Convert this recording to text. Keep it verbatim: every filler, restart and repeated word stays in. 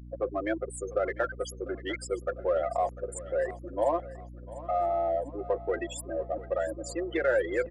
В тот момент рассуждали, как это, что Люди Икс, это такое авторское кино, а, глубоко личное там Брайана Сингера, и это